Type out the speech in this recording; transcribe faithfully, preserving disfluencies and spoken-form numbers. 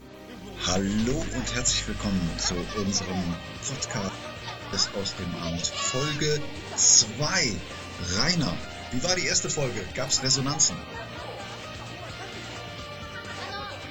Hallo und herzlich willkommen zu unserem Podcast aus dem Amt. Folge zwei. Rainer, wie war die erste Folge? Gab es Resonanzen?